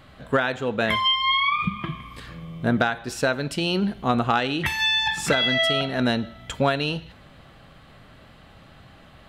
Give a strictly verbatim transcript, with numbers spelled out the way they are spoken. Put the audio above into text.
gradual bend. Then back to seventeen on the high E, seventeen, and then twenty,